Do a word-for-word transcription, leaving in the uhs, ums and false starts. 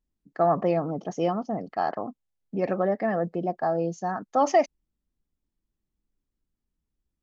Como te digo, mientras íbamos en el carro, yo recuerdo que me golpeé la cabeza. Todo se